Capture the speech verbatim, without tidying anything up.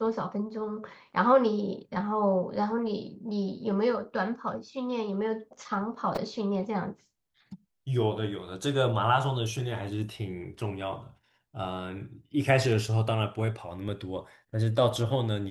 多少分钟？然后你，然后，然后你，你有没有短跑的训练？有没有长跑的训练？这样子？有的有的，这个马拉松的训练还是挺重要的。嗯、一开始的时候当然不会跑那么多，但是到之后呢，你